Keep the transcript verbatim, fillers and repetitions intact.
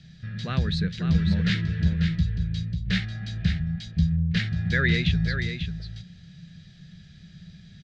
Flower sifter. Flower sifter. Variations. Variations.